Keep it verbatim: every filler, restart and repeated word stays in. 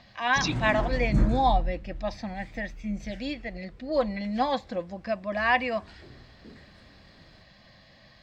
a Sì. parole nuove che possono essersi inserite nel tuo e nel nostro vocabolario